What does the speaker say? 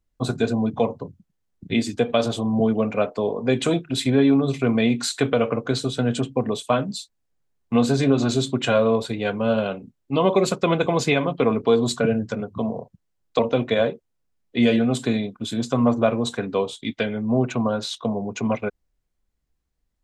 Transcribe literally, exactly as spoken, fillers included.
¿O se te hace muy corto? Y si te pasas un muy buen rato. De hecho, inclusive hay unos remakes que, pero creo que estos son hechos por los fans. No sé si los has escuchado, se llaman, no me acuerdo exactamente cómo se llama, pero le puedes buscar en internet como Total que hay. Y hay unos que inclusive están más largos que el dos y tienen mucho más, como mucho más